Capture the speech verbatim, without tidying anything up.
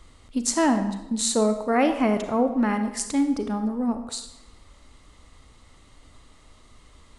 He turned and saw a grey-haired old man extended on the rocks.